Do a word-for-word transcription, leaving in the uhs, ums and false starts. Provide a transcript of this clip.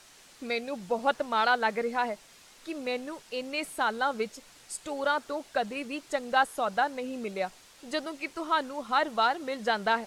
ਮੈਨੂੰ ਬਹੁਤ ਮਾੜਾ ਲੱਗ ਰਿਹਾ ਹੈ ਕੀ ਮੈਨੂੰ ਇੰਨੇ ਸਾਲਾਂ ਵਿੱਚ ਸਟੋਰਾਂ ਤੋਂ ਕਦੇ ਵੀ ਚੰਗਾ ਸੌਦਾ ਨਹੀਂ ਮਿਲਿਆ ਜਦੋਂ ਕੀ ਤੁਹਾਨੂੰ ਹਰ ਵਾਰ ਮਿਲ ਜਾਂਦਾ ਹੈ।